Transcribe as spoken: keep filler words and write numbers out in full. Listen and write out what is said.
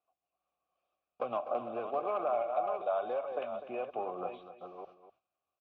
Bueno, de acuerdo a la, a la alerta emitida por la